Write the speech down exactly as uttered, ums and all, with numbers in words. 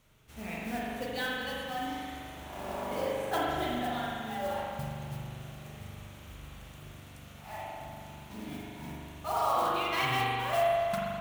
Alright, I'm going to sit down for this one. It's suctioned onto my lap. Alright. Oh,